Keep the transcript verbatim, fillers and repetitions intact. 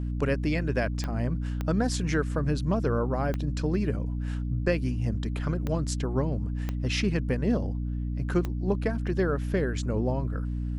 But at the end of that time, a messenger from his mother arrived in Toledo, begging him to come at once to Rome, as she had been ill and could look after their affairs no longer.